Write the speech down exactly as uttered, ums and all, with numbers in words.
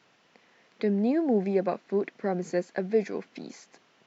the new movie about food promises A visual feast